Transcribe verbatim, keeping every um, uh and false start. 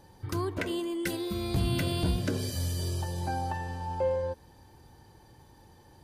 കൂട്ടിനിന്നില്ലേ